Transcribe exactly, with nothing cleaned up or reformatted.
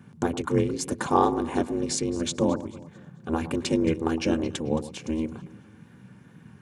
By degrees, the calm and heavenly scene restored me, and I continued my journey towards Geneva.